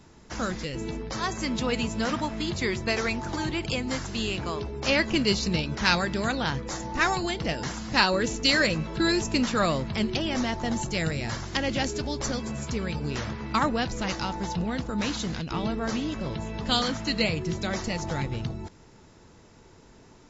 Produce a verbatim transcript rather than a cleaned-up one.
purchase. Plus, enjoy these notable features that are included in this vehicle: air conditioning, power door locks, power windows, power steering, cruise control, an A M F M stereo, an adjustable tilt steering wheel. Our website offers more information on all of our vehicles. Call us today to start test driving.